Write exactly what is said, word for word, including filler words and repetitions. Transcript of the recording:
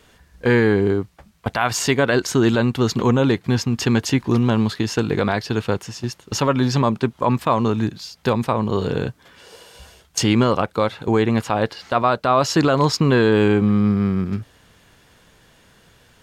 Øh, og der er sikkert altid et eller andet, du ved, sådan underliggende sådan tematik, uden man måske selv lægger mærke til det før til sidst. Og så var det ligesom om, det omfavnede, det omfavnede øh, temaet ret godt, Awaiting a Tide. Der var der er også et eller andet sådan... Øh,